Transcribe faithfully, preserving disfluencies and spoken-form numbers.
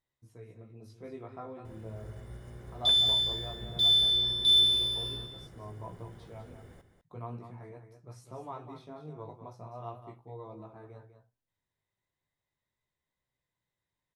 ازاي؟ انا بالنسبه لي بحاول آه، على قد ما اقدر يعني ان انا اخلي يوم بالليل يبقى فاضي، بس ما بقدرش يعني يكون عندي في حاجات. بس لو ما عنديش يعني بروح مثلا العب في كوره ولا حاجه.